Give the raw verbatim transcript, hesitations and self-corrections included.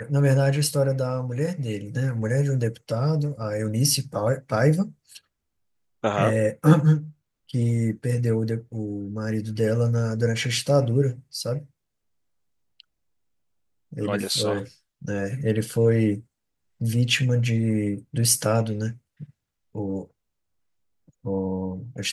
Na verdade, a história da mulher dele, né? A mulher de um deputado, a Eunice Pa- Paiva, Aham. é, que perdeu o, de- o marido dela na, durante a ditadura, sabe? Ele Olha só. foi, né? Ele foi vítima de, do Estado, né? O, o, a